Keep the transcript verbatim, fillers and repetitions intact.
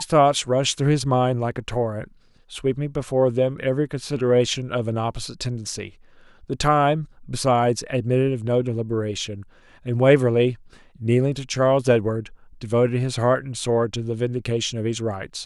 thoughts rushed through his mind like a torrent, sweeping before them every consideration of an opposite tendency. The time, besides, admitted of no deliberation, and Waverley, kneeling to Charles Edward, devoted his heart and sword to the vindication of his rights.